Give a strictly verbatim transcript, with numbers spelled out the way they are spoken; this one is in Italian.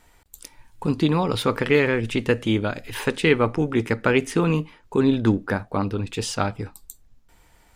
Continuò la sua carriera recitativa e faceva pubbliche apparizioni con il duca quando necessario.